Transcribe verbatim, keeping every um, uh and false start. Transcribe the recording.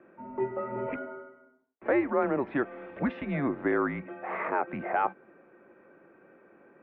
Hey, Ryan Reynolds here, wishing you a very happy, happy...